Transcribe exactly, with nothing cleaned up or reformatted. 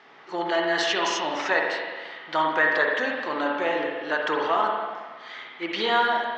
condamnations sont faites dans le Pentateuque, qu'on appelle la Torah, eh bien,